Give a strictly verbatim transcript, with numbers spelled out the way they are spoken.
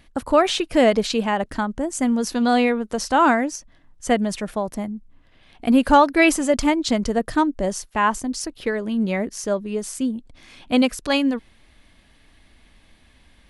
"Of course she could if she had a compass and was familiar with the stars," said Mister Fulton, and he called Grace's attention to the compass fastened securely near Sylvia's seat, and explained the